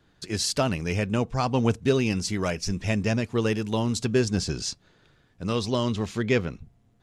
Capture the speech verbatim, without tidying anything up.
is stunning. They had no problem with billions, he writes, in pandemic-related loans to businesses. And those loans were forgiven.